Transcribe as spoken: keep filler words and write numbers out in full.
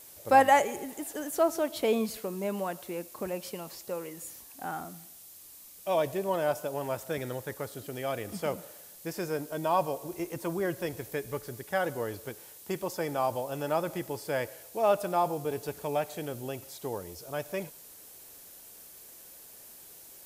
But uh, it's, it's also changed from memoir to a collection of stories. Um, oh, I did want to ask that one last thing, and then we'll take questions from the audience. So this is a, a novel. It's a weird thing to fit books into categories, but people say novel, and then other people say, well, it's a novel, but it's a collection of linked stories. And I think